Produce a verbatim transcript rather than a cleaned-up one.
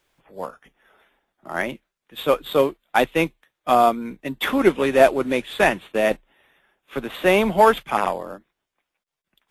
work. All right. So, so I think um, intuitively that would make sense that for the same horsepower,